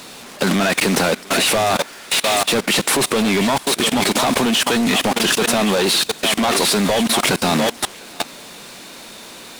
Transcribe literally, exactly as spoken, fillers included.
in meiner Kindheit. Ich war, ich war, ich habe ich hab Fußball nie gemacht, ich mochte Trampolin springen, ich mochte klettern, weil ich, ich mag es, auf den Baum zu klettern.